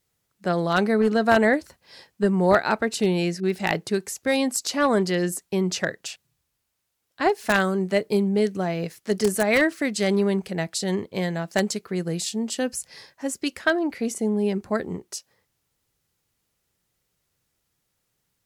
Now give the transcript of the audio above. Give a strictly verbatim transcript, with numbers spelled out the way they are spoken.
The longer we live on earth, the more opportunities we've had to experience challenges in church. I've found that in midlife, the desire for genuine connection and authentic relationships has become increasingly important.